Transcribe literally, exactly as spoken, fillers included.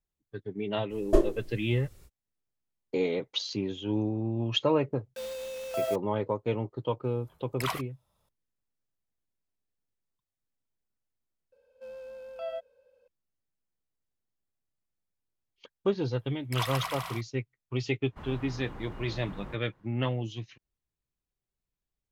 para terminar o- a bateria é preciso estaleca. Porque aquilo não é qualquer um que toca, que toca bateria. Pois exatamente, mas lá está, por isso é que, por isso é que eu estou a dizer. Eu, por exemplo, acabei por não usufruir